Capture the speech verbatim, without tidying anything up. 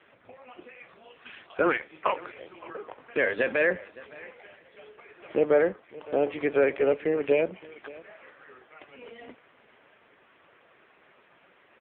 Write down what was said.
Come here. Oh. There, is that better? Is that better? Why don't you get, uh, get up here with Dad?